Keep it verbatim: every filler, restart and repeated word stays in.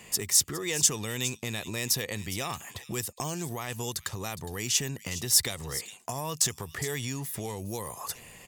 Experiential learning in Atlanta and beyond with unrivaled collaboration and discovery, all to prepare you for a world